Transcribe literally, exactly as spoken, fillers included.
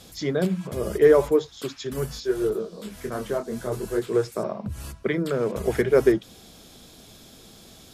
ținem. Ei au fost susținuți financiar din cadrul proiectului ăsta prin oferirea de